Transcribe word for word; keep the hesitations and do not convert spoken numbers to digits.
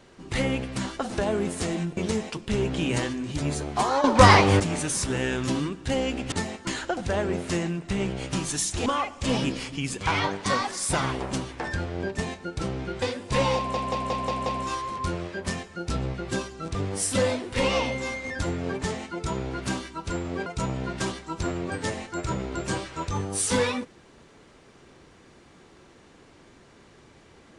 Pig, a very thin little piggy, and he's alright. He's a slim pig, a very thin pig. He's a smart piggy, he's out of sight. Slim pig. Slim